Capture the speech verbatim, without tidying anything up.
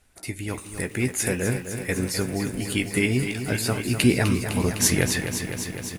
Die Viren der B-Zelle werden sowohl I G D als auch I G M produziert.